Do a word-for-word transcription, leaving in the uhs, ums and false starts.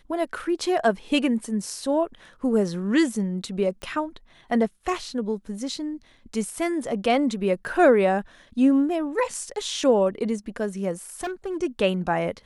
when a creature of Higginson's sort, who has risen to be a count and a fashionable position, descends again to be a courier, you may rest assured it is because he has something to gain by it.